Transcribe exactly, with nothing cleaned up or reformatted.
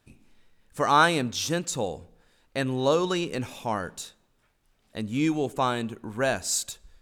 For I am gentle and lowly in heart, and you will find rest